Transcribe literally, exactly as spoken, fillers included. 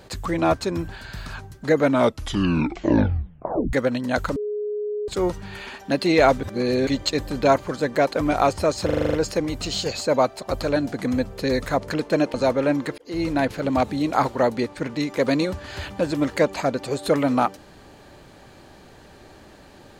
ኩናትን ገበናቱ ገበነኛ ከመጹ ነቲ ኣብ ግጭት ዳርፉር ዘጋጠመ አስራ ሶስት ሺህ ሰባት ቀተለን በግምት ካብ ክልተ ተዛበለን ግፍዒ ናይ ፈለማብይን አህጉራዊ ቤት ፍርዲ ገበኒው ነዚ ምልከት ሓደ ትሕሶለና